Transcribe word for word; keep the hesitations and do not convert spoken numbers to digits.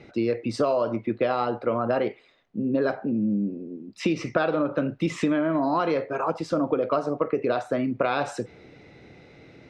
episodi più che altro, magari nella, mh, sì, si perdono tantissime memorie, però ci sono quelle cose proprio che ti restano impresse,